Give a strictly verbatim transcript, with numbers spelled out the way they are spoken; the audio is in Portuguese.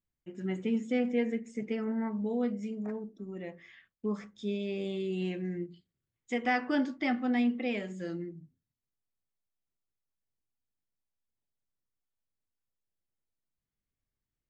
Mas tenho certeza que você tem uma boa desenvoltura, porque hum, você está há quanto tempo na empresa?